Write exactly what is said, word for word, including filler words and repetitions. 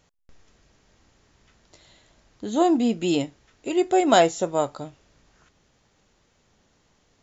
зомби би или поймай собака